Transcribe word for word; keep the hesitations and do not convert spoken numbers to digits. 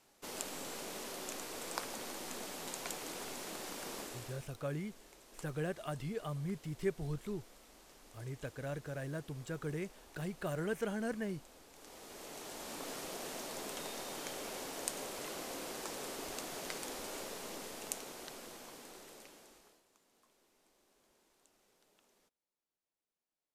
उद्या सकाळी सगळ्यात आधी आम्ही तिथे पोहोचू आणि तक्रार करायला तुमच्याकडे काही कारणच राहणार नाही.